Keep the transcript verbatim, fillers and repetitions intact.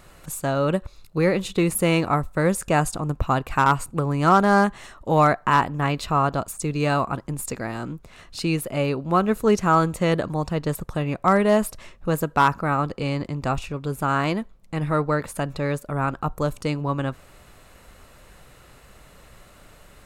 episode, we're introducing our first guest on the podcast, Liliana, or at naicha dot studio on Instagram. She's a wonderfully talented multidisciplinary artist who has a background in industrial design, and her work centers around uplifting women of